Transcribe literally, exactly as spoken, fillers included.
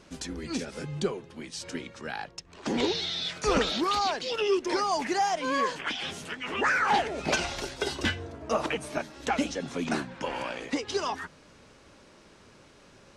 to each other, don't we, Street Rat? Run! What are you doing? Go, get out of here! Oh, it's the dungeon hey. for you, boy. Hey, get off!